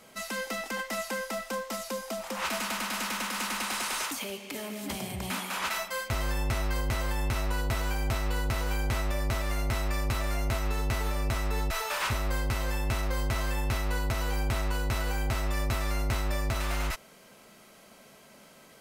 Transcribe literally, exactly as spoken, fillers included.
Take a minute.